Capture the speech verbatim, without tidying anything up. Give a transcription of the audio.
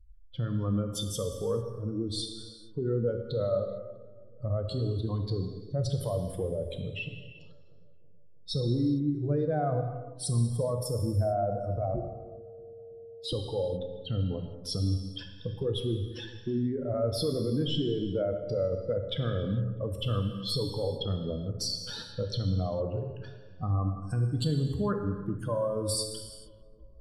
term limits and so forth, and it was clear that uh, uh, IKEA was going to testify before that commission. So we laid out some thoughts that he had about so-called term limits, and of course we we uh, sort of initiated that uh, that term of term so-called term limits, that terminology, um, and it became important because